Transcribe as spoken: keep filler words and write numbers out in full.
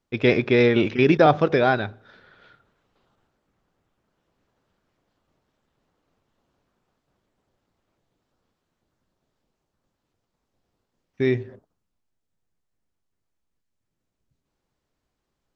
Y que, que el que grita más fuerte gana. Sí.